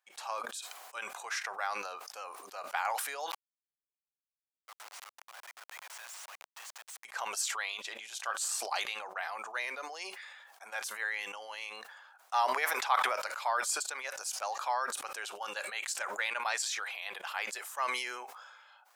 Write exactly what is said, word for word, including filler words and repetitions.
tugged and pushed around the, the, the battlefield. I think the biggest is like distance becomes strange and you just start sliding around randomly, and that's very annoying. Um, we haven't talked about the card system yet, the spell cards, but there's one that makes that randomizes your hand and hides it from you.